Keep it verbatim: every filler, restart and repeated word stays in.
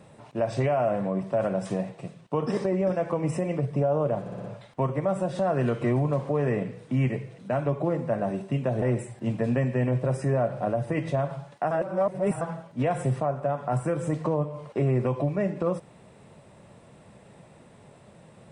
La llegada de Movistar a la ciudad de Esquel. ¿Por qué pedía una comisión investigadora? Porque más allá de lo que uno puede ir dando cuenta en las distintas leyes intendentes de nuestra ciudad a la fecha, y hace falta hacerse con eh, documentos